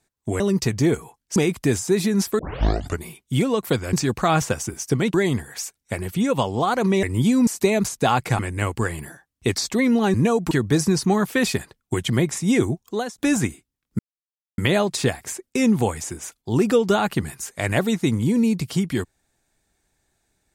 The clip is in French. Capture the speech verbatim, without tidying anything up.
Willing to do. Make decisions for company. You look for them your processes to make brainers. And if you have a lot of mail, you stamps dot com a no-brainer. It streamlines no your business more efficient, which makes you less busy. Mail checks, invoices, legal documents, and everything you need to keep your